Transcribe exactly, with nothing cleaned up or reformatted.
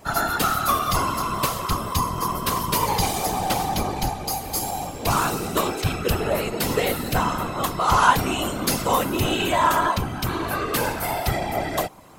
Quando ti prende la malinconia